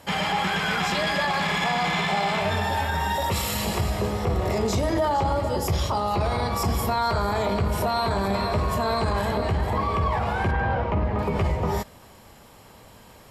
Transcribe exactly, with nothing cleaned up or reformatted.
And your love is hard to find, find, find.